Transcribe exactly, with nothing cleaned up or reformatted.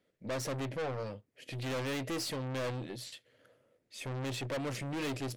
Bah ça dépend, voilà. Je te dis la vérité, si on met à... si on met, je sais pas, moi je suis nul avec les